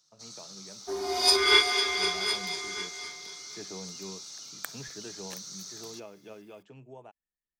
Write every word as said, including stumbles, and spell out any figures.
给你找那个圆盘，然后你就是这时候你就同时的时候，你这时候要要要蒸锅吧。